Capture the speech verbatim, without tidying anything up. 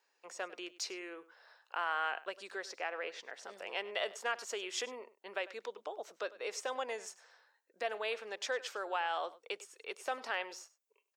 somebody to uh, like Eucharistic adoration or something. Mm-hmm. And it's not to say you shouldn't invite people to both, but if someone has been away from the church for a while, it's it's sometimes